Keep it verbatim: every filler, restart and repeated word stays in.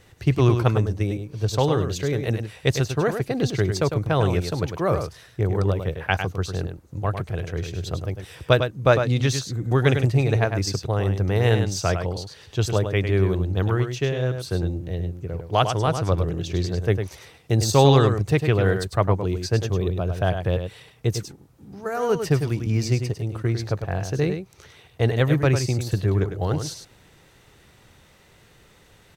people who come into the, the solar industry, and, and it's a terrific industry. It's so compelling. You have so much growth. You know, we're like a half a percent market penetration or something. But but you just we're going to continue to have these supply and demand cycles, just like they do in memory chips and, and you know lots and lots of other industries. And I think in solar in particular, it's probably accentuated by the fact that it's relatively easy to increase capacity, and everybody seems to do it at once.